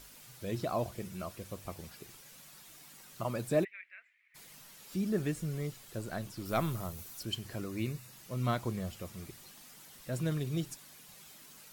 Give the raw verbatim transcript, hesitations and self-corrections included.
welche auch hinten auf der Verpackung steht. Warum erzähle ich euch das? Viele wissen nicht, dass es einen Zusammenhang zwischen Kalorien und Makronährstoffen gibt. Das ist nämlich nichts